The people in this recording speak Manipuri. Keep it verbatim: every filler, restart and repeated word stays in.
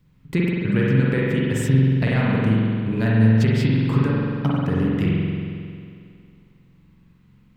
ꯇꯤꯛ ꯔꯦꯇꯤꯅꯣꯄꯦꯊꯤ ꯑꯁꯤ ꯑꯌꯥꯝꯕꯗꯤ ꯉꯟꯅ ꯆꯦꯛꯁꯤꯟ ꯈꯨꯗꯝ ꯑꯃꯠꯇ ꯂꯩꯇꯦ꯫